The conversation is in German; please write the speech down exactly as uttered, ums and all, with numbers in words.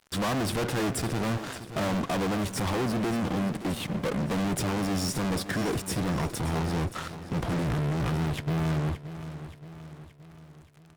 warmes Wetter et cetera. Ähm, aber wenn ich zu Hause bin und ich bei, bei mir zu Hause ist es dann was kühler, ich ziehe dann auch zu Hause einen Pulli an. Also ich bin